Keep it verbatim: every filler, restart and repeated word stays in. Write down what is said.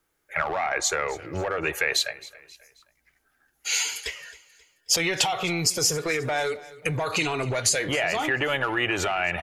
can arise. So what are they facing? So you're talking specifically about embarking on a website redesign? Yeah, if you're doing a redesign,